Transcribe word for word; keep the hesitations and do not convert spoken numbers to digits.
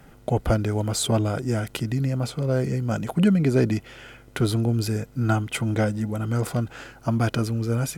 kwa upande wa masuala ya kidini ya masuala ya imani. Kujua mengi zaidi tuzungumze na mchungaji Bwana Melfan ambaye atazungumza nasi